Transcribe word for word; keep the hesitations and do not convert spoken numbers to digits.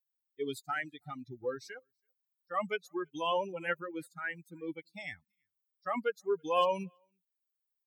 It was time to come to worship. Trumpets were blown whenever it was time to move a camp. Trumpets were blown